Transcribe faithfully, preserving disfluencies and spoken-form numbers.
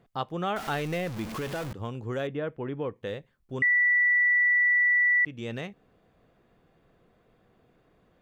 আপোনাৰ আইনে বিক্ৰেতাক ধন ঘূৰাই দিয়াৰ পৰিৱৰ্তে পুনৰ দিয়েনে?